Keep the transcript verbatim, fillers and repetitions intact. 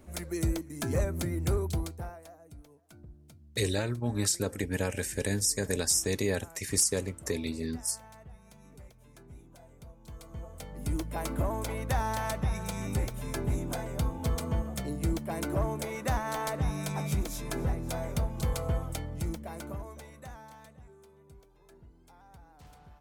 El álbum es la primera referencia de la serie Artificial Intelligence.